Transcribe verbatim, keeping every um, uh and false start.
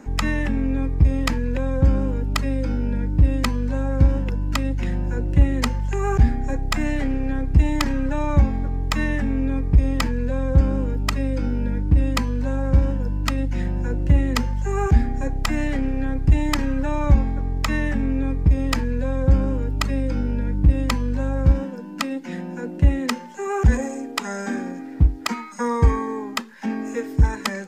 If I had